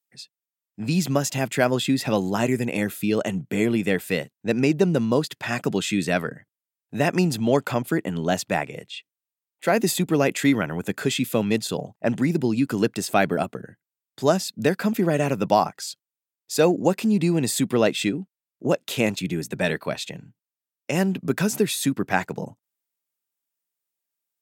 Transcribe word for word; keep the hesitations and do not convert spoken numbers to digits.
These must-have travel shoes have a lighter-than-air feel and barely-there fit that made them the most packable shoes ever. That means more comfort and less baggage. Try the Superlight Tree Runner with a cushy foam midsole and breathable eucalyptus fiber upper. Plus, they're comfy right out of the box. So, what can you do in a Superlight shoe? What can't you do is the better question. And because they're super packable,